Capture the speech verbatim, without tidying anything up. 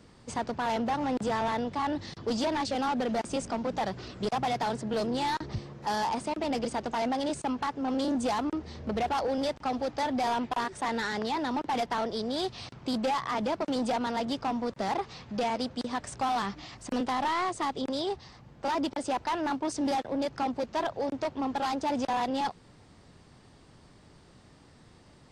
satu Palembang menjalankan ujian nasional berbasis komputer. Bila pada tahun sebelumnya uh, S M P Negeri satu Palembang ini sempat meminjam beberapa unit komputer dalam pelaksanaannya, namun pada tahun ini tidak ada peminjaman lagi komputer dari pihak sekolah. Sementara saat ini telah dipersiapkan enam puluh sembilan unit komputer untuk memperlancar jalannya